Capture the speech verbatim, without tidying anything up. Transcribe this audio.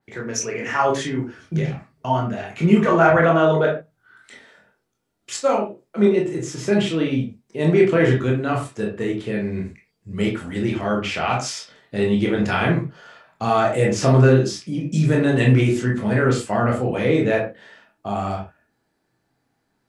or misleading, how to yeah on that. Can you elaborate on that a little bit? So, I mean, it, it's essentially N B A players are good enough that they can make really hard shots at any given time. Uh, and some of the, even an N B A three-pointer is far enough away that uh,